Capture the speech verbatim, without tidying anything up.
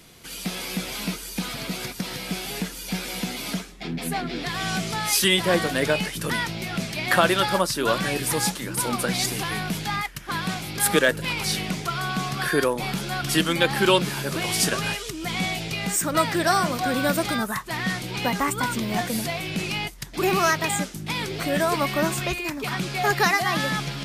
死にたいと願った人に仮の魂を与える組織が存在している。作られた魂、クローンは自分がクローンであることを知らない。そのクローンを取り除くのが私たちの役目。でも私クローンを殺すべきなのかわからないよ。